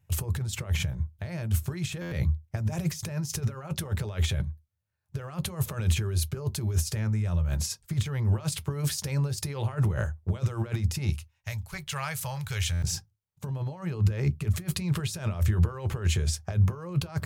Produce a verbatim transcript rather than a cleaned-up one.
full construction, and free shipping, and that extends to their outdoor collection. Their outdoor furniture is built to withstand the elements, featuring rust-proof stainless steel hardware, weather-ready teak, and quick-dry foam cushions. For Memorial Day, get fifteen percent off your Burrow purchase at burrow dot